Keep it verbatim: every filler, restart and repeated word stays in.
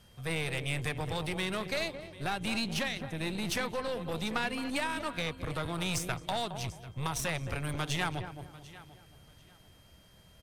avere niente po' di meno che la dirigente del Liceo Colombo di Marigliano, che è protagonista oggi, ma sempre, noi immaginiamo